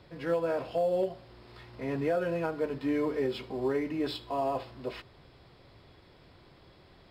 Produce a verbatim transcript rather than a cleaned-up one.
Drill that hole, and the other thing I'm going to do is radius off the